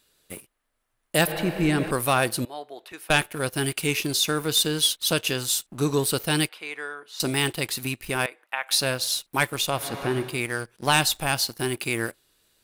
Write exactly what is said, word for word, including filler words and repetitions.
F T P M provides mobile two-factor authentication services such as Google's Authenticator, Symantec's V P I Access, Microsoft's Authenticator, LastPass Authenticator,